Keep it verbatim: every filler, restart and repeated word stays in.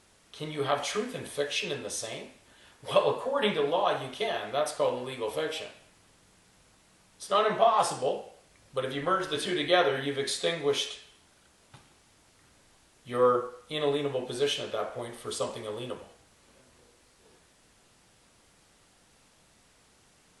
Can you have truth and fiction in the same? Well, according to law, you can. That's called legal fiction. It's not impossible, but if you merge the two together, you've extinguished your inalienable position at that point for something alienable.